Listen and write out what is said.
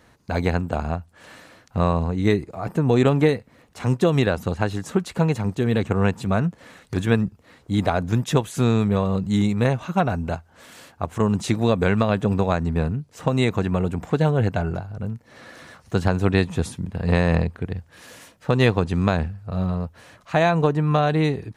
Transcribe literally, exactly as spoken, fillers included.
나게 한다. 어, 이게 하여튼 뭐 이런 게 장점이라서 사실 솔직한 게 장점이라 결혼했지만 요즘엔 이 나 눈치 없으면 임에 화가 난다. 앞으로는 지구가 멸망할 정도가 아니면 선의의 거짓말로 좀 포장을 해달라는 어떤 잔소리 해주셨습니다. 예, 그래요. 선의의 거짓말. 어, 하얀 거짓말이